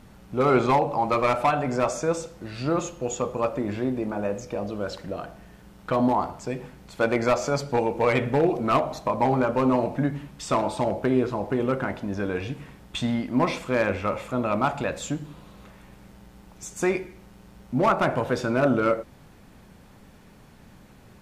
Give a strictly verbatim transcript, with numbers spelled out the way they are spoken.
Là, eux autres, on devrait faire de l'exercice juste pour se protéger des maladies cardiovasculaires. Comment, tu sais? Tu fais de l'exercice pour, pour être beau? Non, c'est pas bon là-bas non plus. Puis ils sont, sont pires, sont pires là qu'en kinésiologie. Puis moi, je ferais, je, je ferais une remarque là-dessus. Tu sais, moi, en tant que professionnel, là,